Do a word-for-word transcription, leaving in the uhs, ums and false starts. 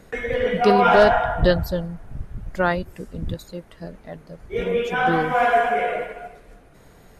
Gilbert Dunson tried to intercept her at the porch door.